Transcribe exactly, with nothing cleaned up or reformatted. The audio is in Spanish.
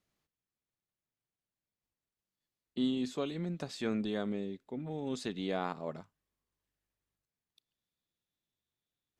Y su alimentación, dígame, ¿cómo sería ahora?